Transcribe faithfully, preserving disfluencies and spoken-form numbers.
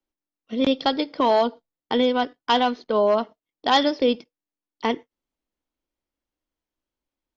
When he got the call, Ali ran out of the store, down the street, and